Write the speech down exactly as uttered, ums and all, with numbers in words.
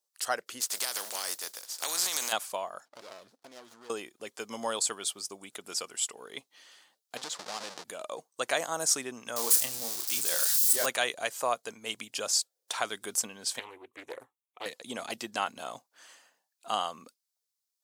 try to piece together why he did this. I wasn't even that far. Um, I mean, I was really, like, the memorial service was the week of this other story. I just wanted to go. Like, I honestly didn't know if anyone would be there. Yeah. Like, I, I thought that maybe just Tyler Goodson and his family would be there. I, you know, I did not know. Um,